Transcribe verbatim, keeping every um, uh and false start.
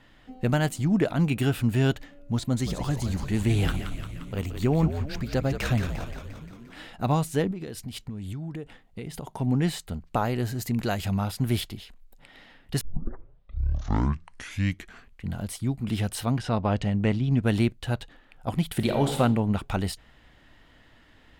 Wenn man als Jude angegriffen wird, muss man sich auch als Jude wehren. Religion spielt dabei keine Rolle. Aber Horst Selbiger ist nicht nur Jude, er ist auch Kommunist und beides ist ihm gleichermaßen wichtig. Des Weltkrieg, den er als jugendlicher Zwangsarbeiter in Berlin überlebt hat, auch nicht für die Auswanderung nach Palästina.